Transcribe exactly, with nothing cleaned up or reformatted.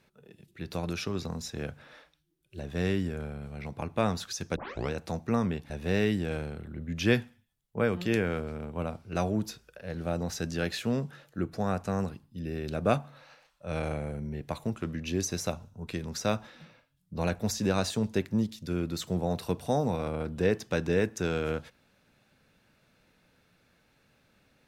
pléthore de choses. Hein. C'est la veille, euh, j'en parle pas hein, parce que c'est pas du travail à temps plein, mais la veille, euh, le budget. Ouais, ok, mmh. euh, voilà, la route, elle va dans cette direction, le point à atteindre, il est là-bas, euh, mais par contre, le budget, c'est ça. Ok, donc ça, dans la considération technique de, de ce qu'on va entreprendre, euh, dette, pas dette. Euh,